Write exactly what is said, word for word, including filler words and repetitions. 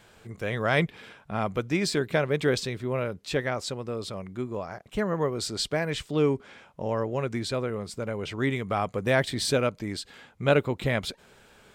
thing, right? Uh, but these are kind of interesting if you want to check out some of those on Google. I can't remember if it was the Spanish flu or one of these other ones that I was reading about, but they actually set up these medical camps